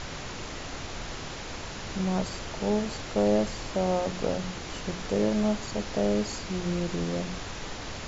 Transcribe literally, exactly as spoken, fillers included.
московская сага четырнадцатая серия